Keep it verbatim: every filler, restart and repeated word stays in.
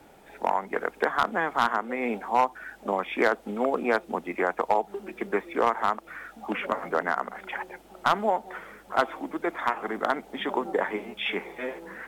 اصفهان گرفته، همه و همه اینها ناشی از نوعی از مدیریت آب بوده که بسیار هم هوشمندانه عمل کرده. اما از حدود تقریبا میشه گفت دهه چهل